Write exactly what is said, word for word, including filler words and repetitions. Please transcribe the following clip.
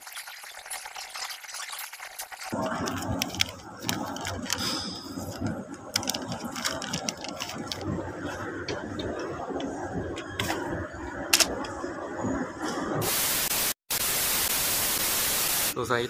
Selesai